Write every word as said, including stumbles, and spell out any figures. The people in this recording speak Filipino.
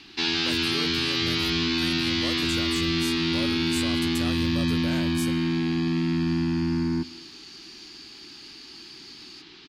Like European linen, premium luggage options, buttery soft Italian leather bags, and